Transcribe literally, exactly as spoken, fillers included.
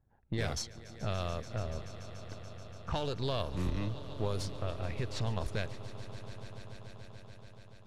Yes. Uh, uh, Call It Love mm-hmm. was a, a hit song off that